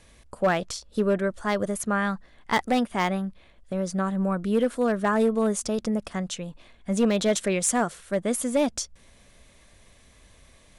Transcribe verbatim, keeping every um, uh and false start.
"Quite," he would reply with a smile, at length adding, "There is not a more beautiful or valuable estate in the country, as you may judge for yourself, for this is it."